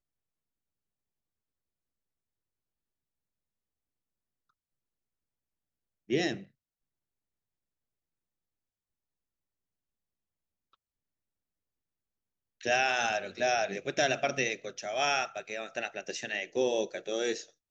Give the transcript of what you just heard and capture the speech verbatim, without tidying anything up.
Bien. Claro, claro. Y después está la parte de Cochabamba, que es donde están las plantaciones de coca, todo eso.